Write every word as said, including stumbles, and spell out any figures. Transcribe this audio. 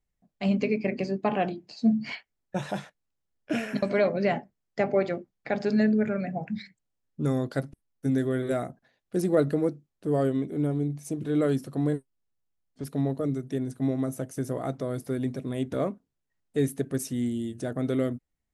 Hay gente que cree que eso es para raritos. No, pero, o sea, te apoyo. Cartoon Network lo mejor. No, Cartoon Network era, pues igual como tú obviamente, obviamente siempre lo he visto como, en- pues como cuando tienes como más acceso a todo esto del internet y todo, este, pues sí, ya cuando lo